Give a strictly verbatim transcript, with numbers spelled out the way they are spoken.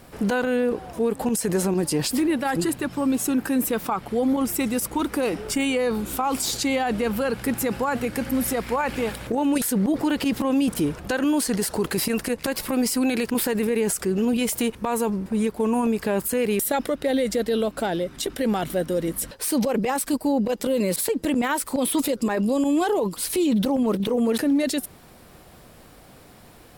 Dar oricum se dezamăgește. Bine, dar aceste promisiuni când se fac? Omul se descurcă ce e fals și ce e adevăr, cât se poate, cât nu se poate. Omul se bucură că îi promite, dar nu se descurcă, fiindcă toate promisiunile nu se adeveresc. Nu este baza economică a țării. Se apropie alegerile locale. Ce primar vă doriți? Să vorbească cu bătrânii, să-i primească un suflet mai bun, mă rog, să fie drumuri, drumuri. Când mergeți